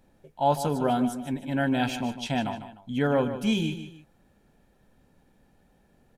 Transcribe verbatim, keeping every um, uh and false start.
also runs an international channel. Euro D